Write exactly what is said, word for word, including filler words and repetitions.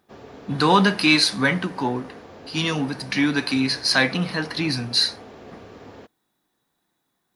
Though the case went to court, Quinu withdrew the case citing health reasons.